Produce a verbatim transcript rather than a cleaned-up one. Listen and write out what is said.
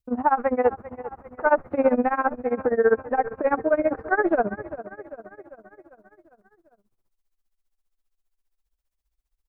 and having it crusty and nasty for your next sampling excursion.